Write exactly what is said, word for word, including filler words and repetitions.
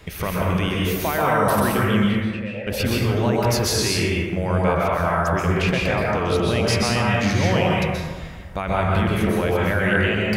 from the Firearm Freedom YouTube channel. If you would like to see more about Firearm Freedom, check out those links. I am joined by my beautiful wife, Mary Ann.